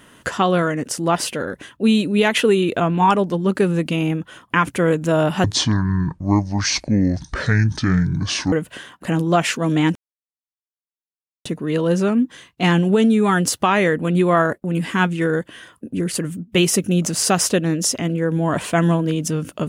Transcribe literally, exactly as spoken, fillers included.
color and its luster. We we actually uh, modeled the look of the game after the Hudson River School of painting, the sort of kind of lush romantic realism. And when you are inspired, when you are when you have your your sort of basic needs of sustenance and your more ephemeral needs of, of